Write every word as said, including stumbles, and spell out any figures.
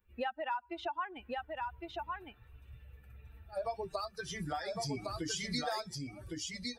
या फिर आपके शौहर ने या फिर आपके शौहर ने मुल्तान तशरीफ लाई थी तो शीदी लाल थी तो शीदी